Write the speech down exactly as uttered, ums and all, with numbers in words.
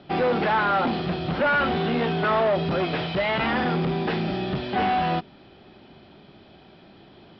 Two dollars, something you know for your stand.